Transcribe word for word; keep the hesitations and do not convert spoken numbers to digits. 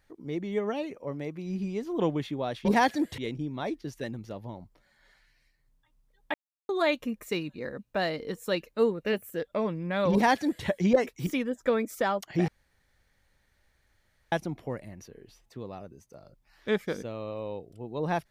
maybe you're right, or maybe he is a little wishy-washy. He hasn't, and he might just send himself home. I like Xavier, but it's like, oh, that's it. Oh no, he hasn't. T- he, had, he see this going south. He had some poor answers to a lot of this stuff. So we'll have.